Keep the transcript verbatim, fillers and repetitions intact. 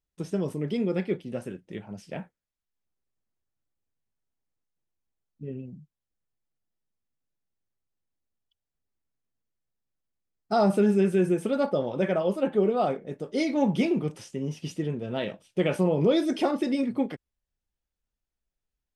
としても、その言語だけを切り出せるっていう話じゃん。うん。ああ、それそれそれそれ、それだと思う。だからおそらく俺は、えっと、英語を言語として認識してるんではないよ。だからそのノイズキャンセリング効果